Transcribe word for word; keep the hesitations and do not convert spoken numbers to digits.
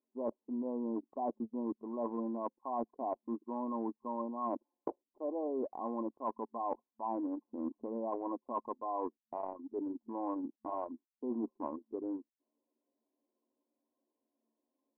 Veterinarians back again for Leveling Up Podcast. What's going on? What's going on? Today, I want to talk about financing. Today, I want to talk about um, getting loan, um, business loans, getting